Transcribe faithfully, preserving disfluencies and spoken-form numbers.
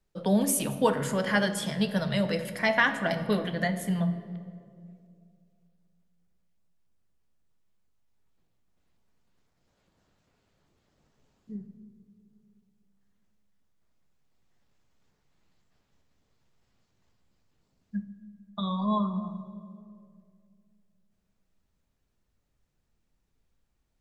东西，或者说它的潜力可能没有被开发出来，你会有这个担心吗？嗯，哦，